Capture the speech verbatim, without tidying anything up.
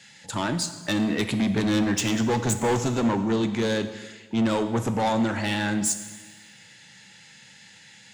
times, and it can be been interchangeable because both of them are really good, you know, with the ball in their hands.